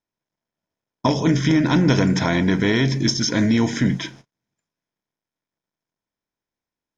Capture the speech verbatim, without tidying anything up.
Auch in vielen anderen Teilen der Welt ist es ein Neophyt.